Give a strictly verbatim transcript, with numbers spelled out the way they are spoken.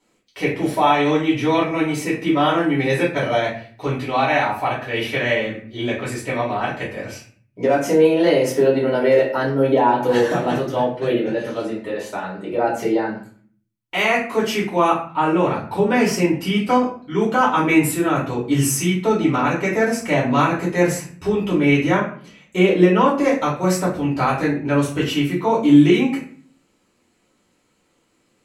che tu fai ogni giorno, ogni settimana, ogni mese per continuare a far crescere l'ecosistema marketers. Grazie mille e spero di non aver annoiato o parlato troppo e di aver detto cose interessanti. Grazie Ian. Eccoci qua. Allora, come hai sentito, Luca ha menzionato il sito di Marketers che è marketers punto media e le note a questa puntata, nello specifico il link